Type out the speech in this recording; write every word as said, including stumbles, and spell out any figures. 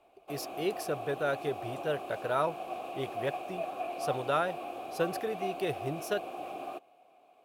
इस एक सभ्यता के भीतर टकराव, एक व्यक्ति, समुदाय, संस्कृति के हिंसक